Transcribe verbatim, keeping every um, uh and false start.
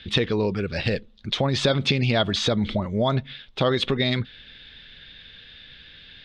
take a little bit of a hit. In twenty seventeen, he averaged seven point one targets per game.